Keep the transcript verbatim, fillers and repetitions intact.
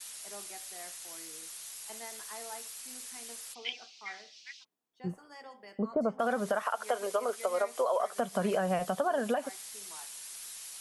It'll get there for you. And then I like to kind of pull it apart just a little bit. بصي بستغرب بصراحة أكتر نظام استغربته أو أكتر طريقة، هي تعتبر اللايف